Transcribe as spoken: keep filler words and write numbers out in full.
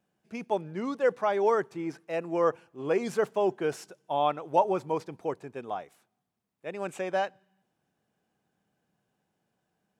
People knew their priorities and were laser focused on what was most important in life. Anyone say that?